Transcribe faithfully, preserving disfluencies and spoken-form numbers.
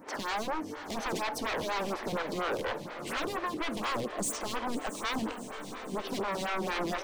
time, and so that's what God is going to do. How do we provide a stable economy? We can no longer